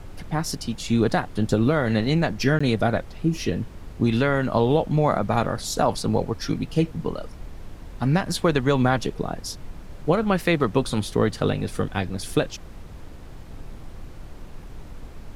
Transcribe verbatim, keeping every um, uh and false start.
capacity to adapt and to learn. And in that journey of adaptation, we learn a lot more about ourselves and what we're truly capable of. And that's where the real magic lies. One of my favorite books on storytelling is from Agnes Fletcher.